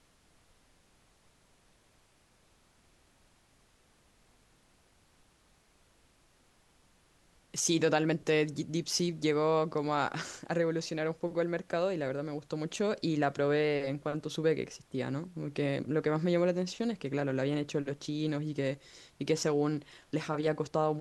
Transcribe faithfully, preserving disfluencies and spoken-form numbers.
Sí, totalmente. G- DeepSeek llegó como a, a revolucionar un poco el mercado y la verdad me gustó mucho y la probé en cuanto supe que existía, ¿no? Porque lo que más me llamó la atención es que, claro, lo habían hecho los chinos y que, y que según les había costado